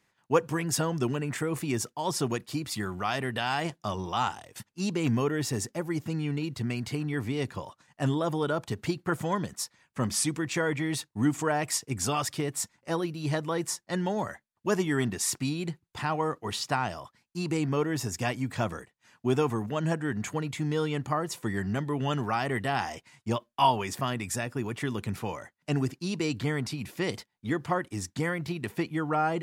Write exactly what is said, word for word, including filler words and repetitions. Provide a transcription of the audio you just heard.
What brings home the winning trophy is also what keeps your ride or die alive. eBay Motors has everything you need to maintain your vehicle and level it up to peak performance, from superchargers, roof racks, exhaust kits, L E D headlights, and more. Whether you're into speed, power, or style, eBay Motors has got you covered. With over one hundred twenty-two million parts for your number one ride or die, you'll always find exactly what you're looking for. And with eBay Guaranteed Fit, your part is guaranteed to fit your ride